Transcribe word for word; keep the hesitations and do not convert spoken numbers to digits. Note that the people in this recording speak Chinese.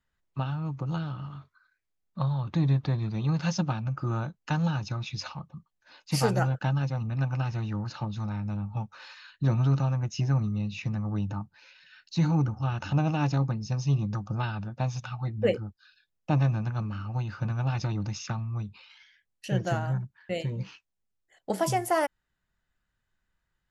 麻而不辣。哦，对对对对对，因为它是把那个干辣椒去炒的，就把那个是的，干辣椒里面那个辣椒油炒出来了，然后融入到那个鸡肉里面去那个味道。最后的话，它那个辣椒本身是一点都不辣的，但是它会那对，个淡淡的那个麻味和那个辣椒油的香味，对整个是的，对。对，我发现嗯在